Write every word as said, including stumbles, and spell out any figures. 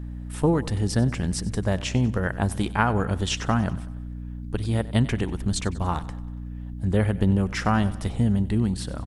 forward to his entrance into that chamber as the hour of his triumph, but he had entered it with Mister Bott, and there had been no triumph to him in doing so.